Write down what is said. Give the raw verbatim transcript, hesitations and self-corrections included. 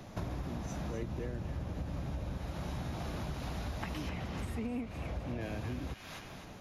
It's right there. I can't see. Yeah.